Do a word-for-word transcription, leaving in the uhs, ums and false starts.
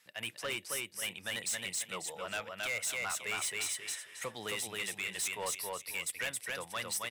And he played, and he played ninety minutes against Millwall, and I would guess on that basis, probably isn't going to be in the squad against Brentford on Wednesday.